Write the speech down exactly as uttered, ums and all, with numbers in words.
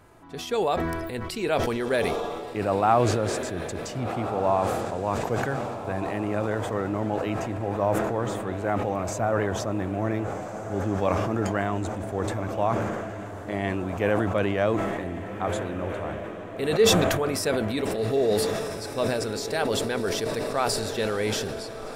Just show up and tee it up when you're ready. It allows us to, to tee people off a lot quicker than any other sort of normal eighteen hole golf course. For example, on a Saturday or Sunday morning, we'll do about one hundred rounds before ten o'clock, and we get everybody out in absolutely no time. In addition to twenty-seven beautiful holes, this club has an established membership that crosses generations.